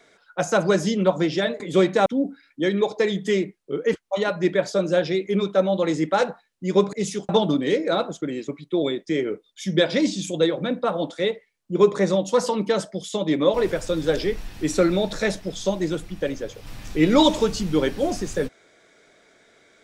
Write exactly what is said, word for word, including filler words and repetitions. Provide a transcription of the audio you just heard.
à sa voisine norvégienne. Ils ont été à tout. Il y a une mortalité effroyable des personnes âgées, et notamment dans les EHPAD. Ils reprennent sur abandonnés, hein, parce que les hôpitaux ont été submergés. Ils ne sont d'ailleurs même pas rentrés. Ils représentent soixante-quinze pour cent des morts, les personnes âgées, et seulement treize pour cent des hospitalisations. Et l'autre type de réponse, c'est celle